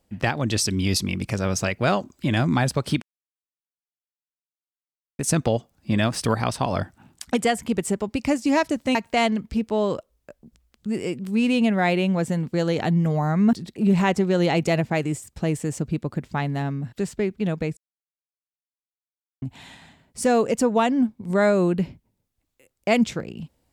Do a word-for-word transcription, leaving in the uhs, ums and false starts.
that one just amused me because I was like, well, you know, might as well keep it simple, you know, Storehouse Holler. It does keep it simple because you have to think back then people... reading and writing wasn't really a norm. You had to really identify these places so people could find them. Just, you know, based. So it's a one road entry.